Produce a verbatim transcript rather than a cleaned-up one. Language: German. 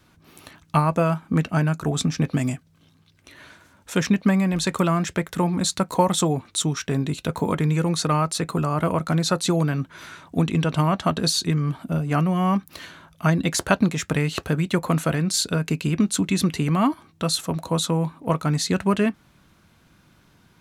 aber mit einer großen Schnittmenge. Für Schnittmengen im säkularen Spektrum ist der Corso zuständig, der Koordinierungsrat säkularer Organisationen. Und in der Tat hat es im äh, Januar ein Expertengespräch per Videokonferenz äh, gegeben zu diesem Thema, das vom Corso organisiert wurde.